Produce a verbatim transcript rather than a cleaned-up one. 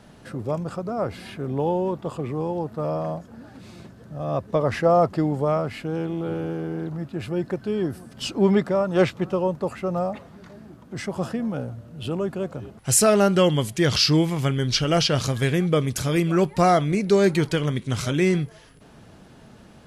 תשובה מחדש, שלא תחזור אותה הפרשה הכאובה של מתיישבי קטיף. צאו מכאן, יש פתרון תוך שנה, ושוכחים מהם. זה לא יקרה כאן. השר לנדאו מבטיח שוב, אבל ממשלה שהחברים בה מתחרים לא פעם מי דואג יותר למתנחלים,